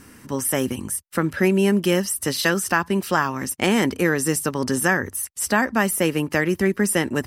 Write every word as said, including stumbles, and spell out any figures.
savings. From premium gifts to show-stopping flowers and irresistible desserts, start by saving thirty-three percent with